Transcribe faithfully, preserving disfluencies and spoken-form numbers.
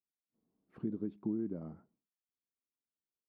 Friedrich Gulda